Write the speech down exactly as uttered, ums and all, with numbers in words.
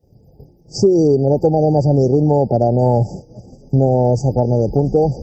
Sí, me lo tomaré más a mi ritmo para no, no sacarme de punto.